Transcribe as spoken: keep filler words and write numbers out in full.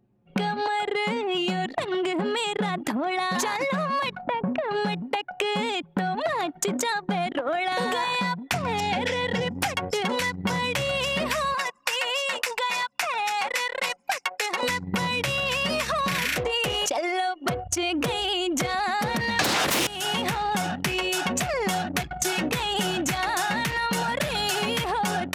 कमर यो रंग मेरा धोला, चलो मटक मटक तो मच जावे रोला। गया पैर रिपट में पड़ी होती, गया पैर रिपट में पड़ी होती। चलो बच गई जान मोरी होती, चलो बच गई जान मोरी होती।